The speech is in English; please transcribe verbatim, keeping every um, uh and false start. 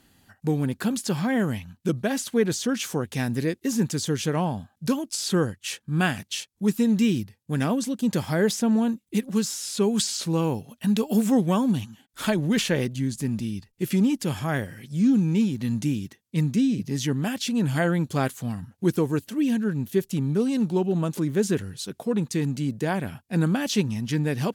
But when it comes to hiring, the best way to search for a candidate isn't to search at all. Don't search, match with Indeed. When I was looking to hire someone, it was so slow and overwhelming. I wish I had used Indeed. If you need to hire, you need Indeed. Indeed is your matching and hiring platform with over three hundred fifty million global monthly visitors, according to Indeed data, and a matching engine that helps